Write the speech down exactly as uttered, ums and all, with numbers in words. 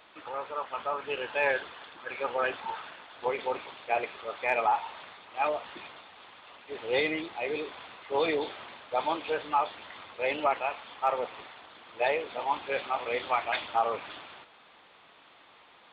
Professor of Pathology, retired Medical College, Kozhikode, Kerala. Now it is raining. I will show you demonstration of rainwater harvesting. Live demonstration of rainwater harvesting.